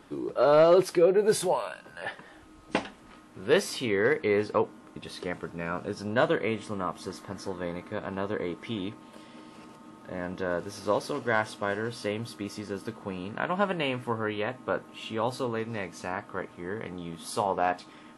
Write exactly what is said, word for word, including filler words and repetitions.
Uh, let's go to this one. This here is, oh, he just scampered down, is another Agelonopsis pennsylvanica, another A P. And uh, this is also a grass spider, same species as the queen. I don't have a name for her yet, but she also laid an egg sac right here, and you saw that